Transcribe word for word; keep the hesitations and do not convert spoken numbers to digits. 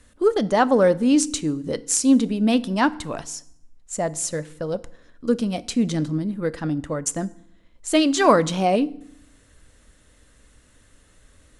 "Who the devil are these two that seem to be making up to us?" said Sir Philip, looking at two gentlemen who were coming towards them. "Saint George, hey?"